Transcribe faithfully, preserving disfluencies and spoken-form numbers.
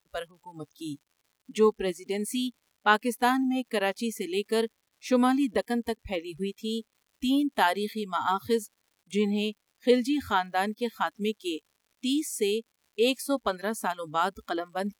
پر حکومت کی، جو پریزیڈنسی پاکستان میں کراچی سے لے کر شمالی دکن تک پھیلی ہوئی تھی۔ تین تاریخی مآخذ جنہیں خلجی خاندان کے خاتمے کے تیس سے ایک سو پندرہ سالوں بعد قلم بند